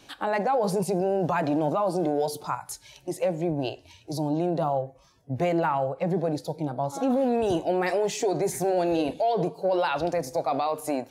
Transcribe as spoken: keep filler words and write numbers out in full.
And like that wasn't even bad enough. That wasn't the worst part. It's everywhere. It's on Linda, Bella, everybody's talking about it. Even me on my own show this morning, all the callers wanted to talk about it.